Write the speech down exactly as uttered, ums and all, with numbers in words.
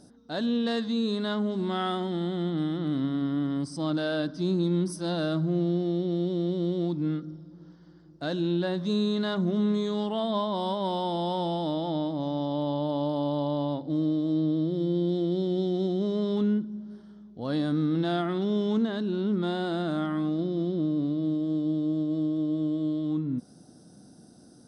الذين هم عن صلاتهم ساهون الذين هم يراءون ويمنعون الماعون